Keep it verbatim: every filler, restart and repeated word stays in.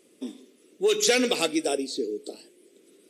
वो जन भागीदारी से होता है।